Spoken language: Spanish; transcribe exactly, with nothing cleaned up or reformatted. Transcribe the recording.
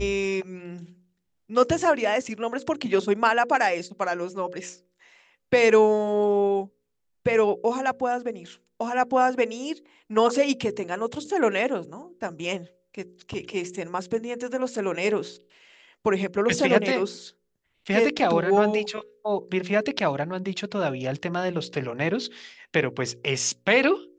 Em, no te sabría decir nombres porque yo soy mala para eso, para los nombres, pero, pero ojalá puedas venir, ojalá puedas venir, no sé, y que tengan otros teloneros, ¿no? También, que, que, que estén más pendientes de los teloneros. Por ejemplo, los Pues fíjate, teloneros que fíjate que ahora no han tuvo, dicho, o- fíjate que ahora no han dicho todavía el tema de los teloneros, pero pues espero